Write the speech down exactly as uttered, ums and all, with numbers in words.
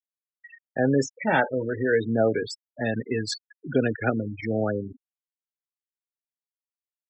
And this cat over here is noticed and is going to come and join